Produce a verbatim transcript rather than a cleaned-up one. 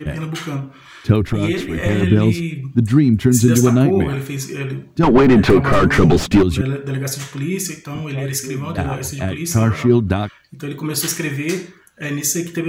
Tow trucks, repair bills, the dream turns into a nightmare. Don't wait until car trouble steals you. Delegacia de polícia, então ele era escrivão da delegacia de polícia. Então ele começou a escrever, é nisso aí que teve